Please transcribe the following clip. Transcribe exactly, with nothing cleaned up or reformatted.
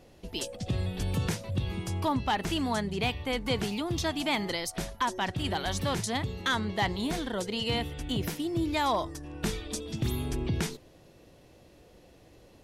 Compartim-ho en directe de dilluns a divendres, a partir de les dotze, amb Daniel Rodríguez i Fini Lleó.